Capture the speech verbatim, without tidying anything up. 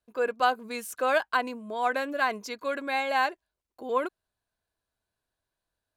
करपाक विसकळ आनी मोडर्न रांदचीकूड मेळ्ळ्यार कोण